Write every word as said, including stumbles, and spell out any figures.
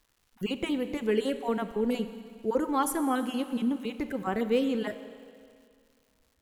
வீட்டை விட்டு வெளியே போன பூனை ஒரு மாசம் ஆகியும் இன்னும் வீட்டுக்கு வரவே இல்லை.